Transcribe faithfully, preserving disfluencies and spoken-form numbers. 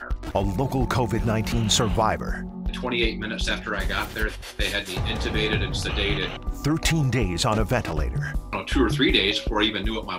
A local COVID nineteen survivor. twenty-eight minutes after I got there, they had me intubated and sedated. thirteen days on a ventilator. You know, two or three days before I even knew what my